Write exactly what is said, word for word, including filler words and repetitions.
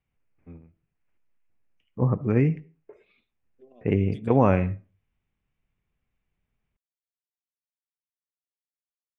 Ừ. Cũng hợp lý. Thì đúng rồi.